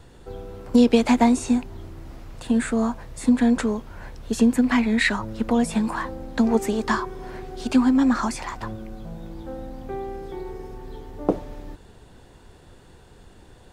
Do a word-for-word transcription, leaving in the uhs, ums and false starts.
你也别太担心，听说新专主已经增派人手，也拨了钱款，等物资一到，一定会慢慢好起来的。